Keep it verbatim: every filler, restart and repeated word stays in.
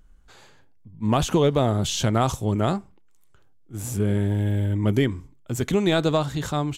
מה שקורה בשנה האחרונה, זה מדהים. אז זה כאילו נהיה הדבר הכי חם